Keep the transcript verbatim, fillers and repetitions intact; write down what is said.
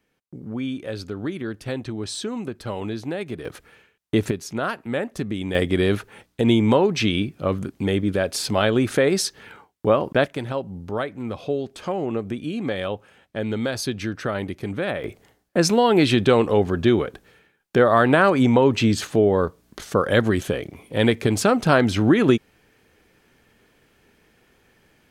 we, as the reader, tend to assume the tone is negative. If it's not meant to be negative, an emoji of maybe that smiley face, well, that can help brighten the whole tone of the email and the message you're trying to convey, as long as you don't overdo it. There are now emojis for for everything, and it can sometimes really